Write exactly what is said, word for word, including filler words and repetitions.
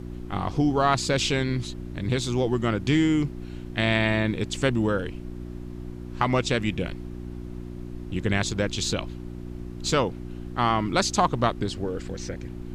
uh, hoorah sessions, and this is what we're gonna do, and it's February. How much have you done? You can answer that yourself. So um, let's talk about this word for a second.